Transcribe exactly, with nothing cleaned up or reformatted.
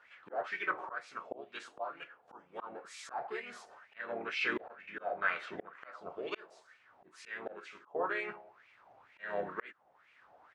You're actually going to press and hold this button for one second, and I'm going to show you how to do that now. So we're going to press and hold it. Let's say while it's recording, and I'll be ready.